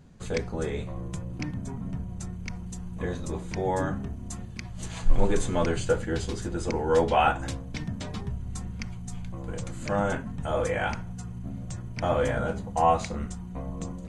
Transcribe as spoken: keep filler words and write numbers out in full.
perfectly. There's the before. And we'll get some other stuff here, so let's get this little robot. Put it in the front. Oh yeah. Oh yeah, that's awesome.